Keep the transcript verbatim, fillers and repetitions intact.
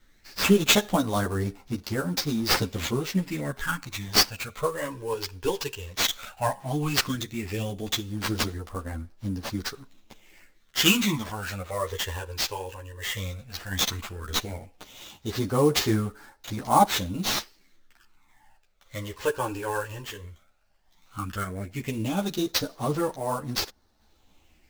Through the Checkpoint library, it guarantees that the version of V R packages that your program was built against are always going to be available to users of your program in the future. Changing the version of R that you have installed on your machine is very straightforward as well. If you go to the options and you click on the R engine um, dialog, you can navigate to other R installations.